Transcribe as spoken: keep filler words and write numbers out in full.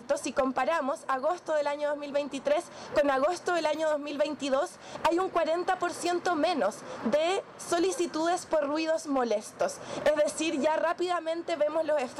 Si comparamos agosto del año dos mil veintitrés con agosto del año dos mil veintidós, hay un cuarenta por ciento menos de solicitudes por ruidos molestos. Es decir, ya rápidamente vemos los efectos